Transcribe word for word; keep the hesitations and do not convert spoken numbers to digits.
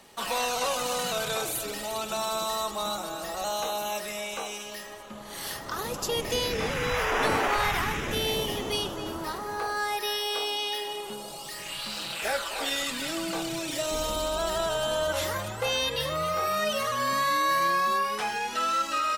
आज दिन Navratri बिनुआरे happy new year.